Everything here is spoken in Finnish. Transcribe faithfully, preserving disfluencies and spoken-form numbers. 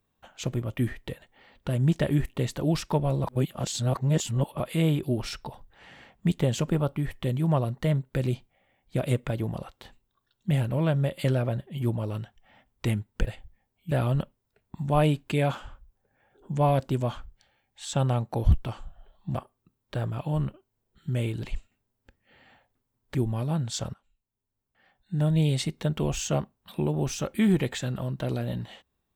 sopivat yhteen. Tai mitä yhteistä uskovalla voi sanoa ei usko. Miten sopivat yhteen Jumalan temppeli ja epäjumalat. Mehän olemme elävän Jumalan temppeli. Tämä on vaikea, vaativa sanankohta. Tämä on meille Jumalan sana. No niin, sitten tuossa luvussa yhdeksän on tällainen